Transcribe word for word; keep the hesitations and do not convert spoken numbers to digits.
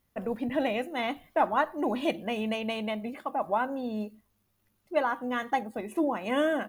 ดู Pinterest ไหมแบบว่าหนูเห็นในในในในที่เขาแบบว่ามีเวลางานแต่งสวยๆอ่ะ